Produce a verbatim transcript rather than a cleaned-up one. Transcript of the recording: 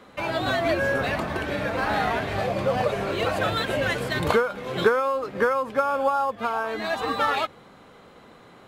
Girl, girl, girls Gone Wild time.